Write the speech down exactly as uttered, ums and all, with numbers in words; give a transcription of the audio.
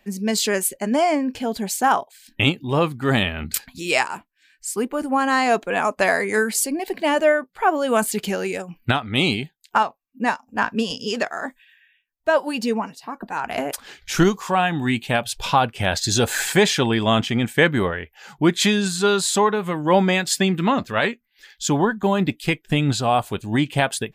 his mistress and then killed herself. Ain't love grand? Yeah. Sleep with one eye open out there. Your significant other probably wants to kill you. Not me. Oh, no, not me either. But we do want to talk about it. True Crime Recaps podcast is officially launching in February, which is a, sort of a romance-themed month, right? So we're going to kick things off with recaps that